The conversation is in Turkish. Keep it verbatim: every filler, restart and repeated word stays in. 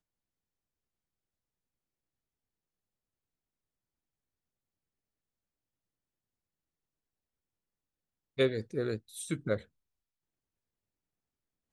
Evet, evet, süper.